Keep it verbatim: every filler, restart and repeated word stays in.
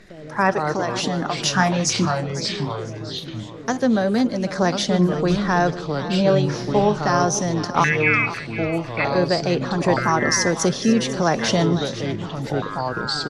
private collection of Chinese composers. At the moment in the collection, we have nearly four thousand over eight hundred artists, so it's a huge collection.